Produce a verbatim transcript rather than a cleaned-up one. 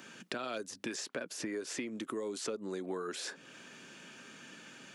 Todd's dyspepsia seemed to grow suddenly worse.